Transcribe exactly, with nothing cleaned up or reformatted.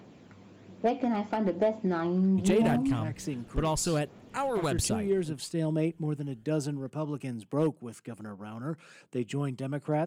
Where can I find the best nine? J dot com, but also at our After website. After two years of stalemate, more than a dozen Republicans broke with Governor Rauner. They joined Democrats